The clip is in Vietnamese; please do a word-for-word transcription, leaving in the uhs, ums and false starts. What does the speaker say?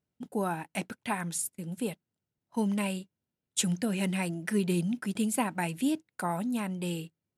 của Epoch Times tiếng Việt. Hôm nay, chúng tôi hân hạnh gửi đến quý thính giả bài viết có nhan đề